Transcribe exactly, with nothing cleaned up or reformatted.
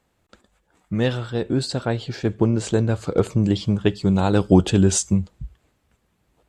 Mehrere österreichische Bundesländer veröffentlichen regionale rote Listen.